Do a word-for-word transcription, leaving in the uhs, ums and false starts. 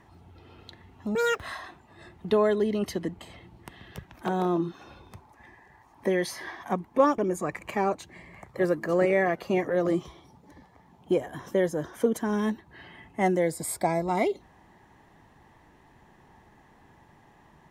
door leading to the um there's a bunk. It's like a couch. There's a glare. I can't really yeah there's a futon, and there's a skylight.